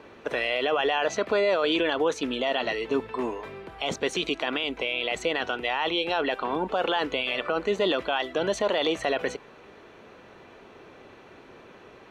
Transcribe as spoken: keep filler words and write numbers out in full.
De lo valar se puede oír una voz similar a la de Doug-gu, específicamente en la escena donde alguien habla con un parlante en el frontis del local donde se realiza la presentación.